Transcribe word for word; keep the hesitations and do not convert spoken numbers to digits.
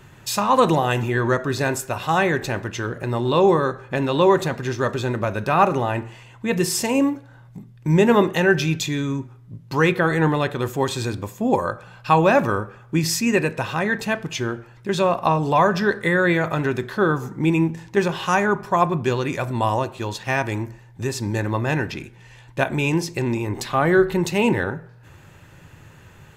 Solid line here represents the higher temperature, and the lower and the lower temperature is represented by the dotted line. We have the same minimum energy to break our intermolecular forces as before. However, we see that at the higher temperature, there's a, a larger area under the curve, meaning there's a higher probability of molecules having this minimum energy. That means in the entire container,